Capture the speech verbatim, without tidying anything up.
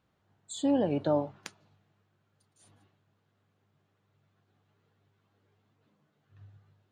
書嚟道